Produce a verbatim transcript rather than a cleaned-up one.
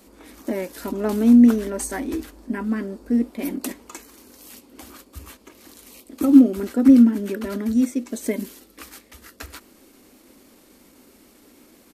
แต่ของเราไม่มีเราใส่น้ำมันพืชแทนจ้ะเพราะหมูมันก็มีมันอยู่แล้วเนาะยี่สิบเปอร์เซ็นต์